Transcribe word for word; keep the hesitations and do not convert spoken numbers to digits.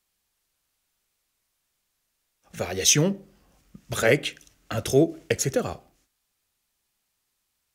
Variation, break, intro, et cetera.